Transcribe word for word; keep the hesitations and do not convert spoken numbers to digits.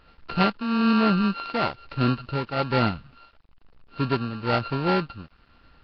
Captain Nemo himself came to take our bearings. He didn't address a word to me.